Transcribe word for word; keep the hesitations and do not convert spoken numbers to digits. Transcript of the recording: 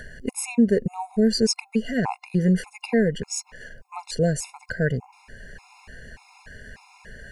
It seemed that no horses could be had, even for the carriages, much less for the carting.